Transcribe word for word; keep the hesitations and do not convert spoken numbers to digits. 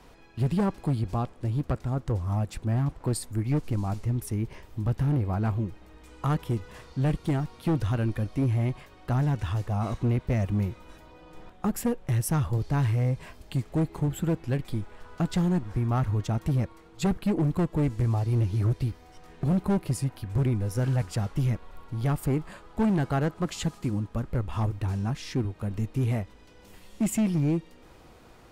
यदि आपको ये बात नहीं पता तो आज मैं आपको इस वीडियो के माध्यम से बताने वाला हूँ। आखिर लड़कियाँ क्यों धारण करती हैं काला धागा अपने पैर में। अक्सर ऐसा होता है कि कोई खूबसूरत लड़की अचानक बीमार हो जाती है, जबकि उनको कोई बीमारी नहीं होती। उनको किसी की बुरी नज़र लग जाती है या फिर कोई नकारात्मक शक्ति उन पर प्रभाव डालना शुरू कर देती है। इसीलिए